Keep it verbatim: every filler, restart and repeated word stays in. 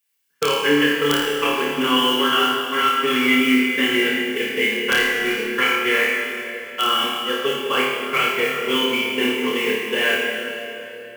So just to let the public know, we're not we're not doing any extending if, if they decide to do the project. Um, it looks like the project will be centrally assessed